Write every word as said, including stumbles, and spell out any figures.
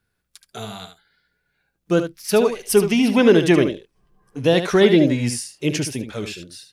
Uh, but so, so these women are doing it. They're creating these interesting potions.